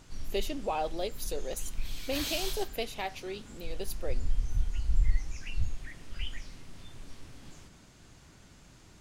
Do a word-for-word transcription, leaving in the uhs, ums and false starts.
Fish and Wildlife Service maintains a fish hatchery near the spring.